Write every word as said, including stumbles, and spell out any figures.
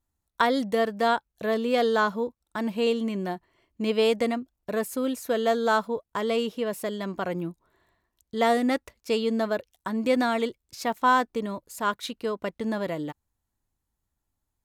അൽ ദർദാ റളിയല്ലാഹു അൻഹയിൽനിന്ന് നിവേദനം റസൂൽ സ്വല്ലല്ലാഹു അലൈഹി വസല്ലം പറഞ്ഞു, ലഅ്നത്ത് ചെയ്യുന്നവർ അന്ത്യനാളിൽ ശഫാഅത്തിനോ സാക്ഷിക്കോ പറ്റുന്നവരല്ല.